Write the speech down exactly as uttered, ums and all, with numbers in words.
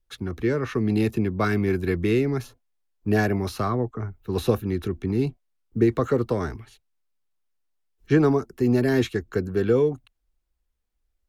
mokslinio prierašo minėtini baimė ir drebėjimas, nerimo sąvoka, filosofiniai trupiniai bei pakartojimas. Žinoma, tai nereiškia, kad vėliau